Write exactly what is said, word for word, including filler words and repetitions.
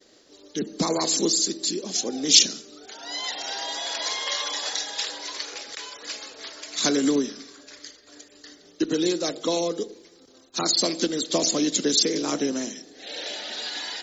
the powerful city of Onitsha. Hallelujah. You believe that God has something in store for you today? Say loud, amen.